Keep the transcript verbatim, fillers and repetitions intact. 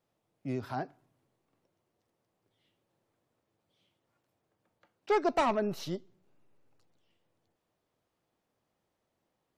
隐含。这个大问题